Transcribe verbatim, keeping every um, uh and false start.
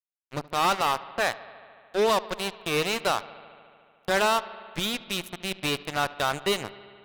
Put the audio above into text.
मिसाल आस्ते वो अपने शेयरें का छड़ा बीस फीसदी बेचना चाहते हैं